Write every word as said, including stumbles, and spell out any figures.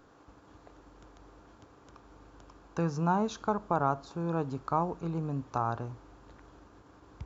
ты знаешь корпорацию радикал elementaree